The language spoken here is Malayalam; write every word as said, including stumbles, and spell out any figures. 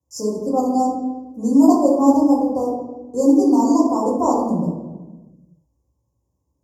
ശരിക്കു പറഞ്ഞാൽ നിങ്ങളുടെ പെരുമാറ്റം കണ്ടിട്ട് എനിക്ക് നല്ല കടുപ്പാകുന്നുണ്ട്.